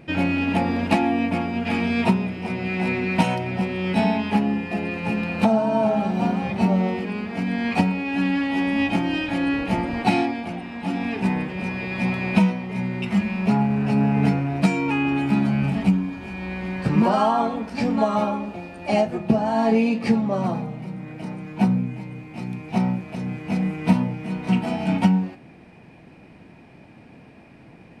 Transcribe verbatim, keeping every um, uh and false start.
Come on, come on, everybody, come on.